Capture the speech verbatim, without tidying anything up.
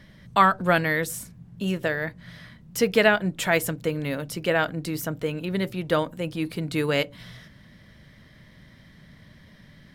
aren't runners either, to get out and try something new, to get out and do something, even if you don't think you can do it.